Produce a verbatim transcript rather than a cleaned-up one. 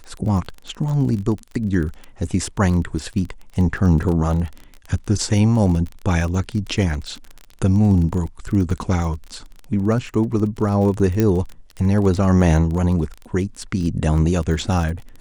squat, strongly built figure as he sprang to his feet and turned to run. At the same moment, by a lucky chance, the moon broke through the clouds. We rushed over the brow of the hill, and there was our man running with great speed down the other side.